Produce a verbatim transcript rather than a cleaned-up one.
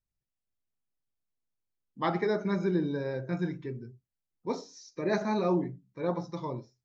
بعد كده تنزل ال- تنزل الكبده. بص، طريقه سهله قوي، طريقه بسيطه خالص.